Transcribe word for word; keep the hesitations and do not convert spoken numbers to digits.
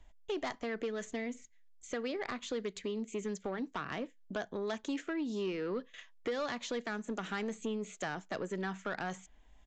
Hey, Bat Therapy listeners. So we are actually between seasons four and five, but lucky for you, Bill actually found some behind the scenes stuff that was enough for us